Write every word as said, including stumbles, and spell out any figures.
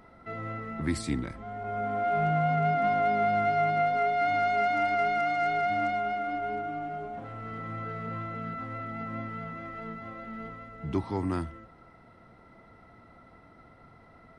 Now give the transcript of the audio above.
Visine. Duchovna